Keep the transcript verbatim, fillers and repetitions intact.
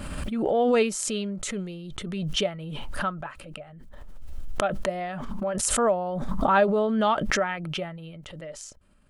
You always seemed to me to be Jenny come back again. But there, once for all, I will not drag Jenny into this.